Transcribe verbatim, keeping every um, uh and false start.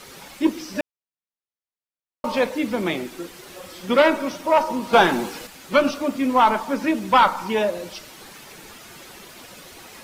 E precisamos, objetivamente, se durante os próximos anos vamos continuar a fazer debates e a